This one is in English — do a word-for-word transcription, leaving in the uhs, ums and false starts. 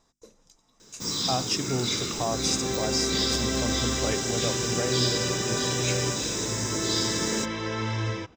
Archibald departs the bicycles and contemplate what up the race.